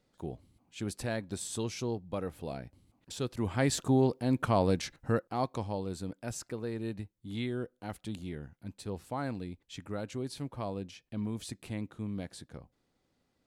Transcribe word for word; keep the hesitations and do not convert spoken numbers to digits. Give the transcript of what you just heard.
school. She was tagged the social butterfly. So through high school and college, her alcoholism escalated year after year until finally she graduates from college and moves to Cancun, Mexico.